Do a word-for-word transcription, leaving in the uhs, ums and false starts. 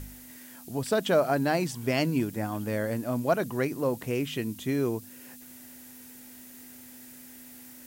Well, such a, a nice venue down there, and um, what a great location, too.